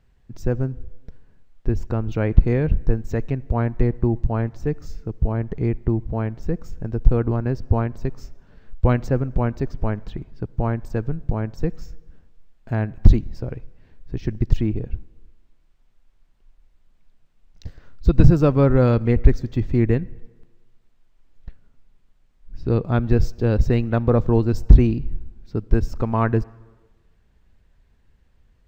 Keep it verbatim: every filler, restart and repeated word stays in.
seven, this comes right here. Then second zero point eight two, zero point six, so zero point eight two, zero point six, and the third one is zero point six, zero point seven, zero point six, zero point three. So zero point seven, zero point six, and three, sorry. So it should be three here. So this is our uh, matrix which we feed in. So I'm just uh, saying number of rows is three. So this command is